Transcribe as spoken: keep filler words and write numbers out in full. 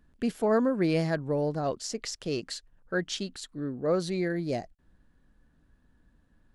Before Maria had rolled out six cakes, her cheeks grew rosier yet.